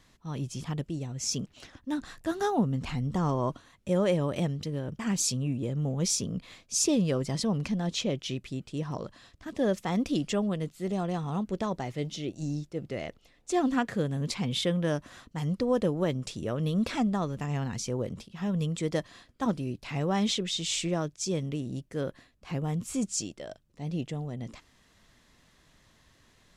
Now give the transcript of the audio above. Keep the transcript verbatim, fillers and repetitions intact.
哦，以及它的必要性。那刚刚我们谈到哦 L L M 这个大型语言模型，现有假设我们看到 Chat G P T 好了，它的繁体中文的资料量好像不到百分之一，对不对？这样它可能产生了蛮多的问题哦。您看到的大概有哪些问题？还有您觉得到底台湾是不是需要建立一个台湾自己的繁体中文的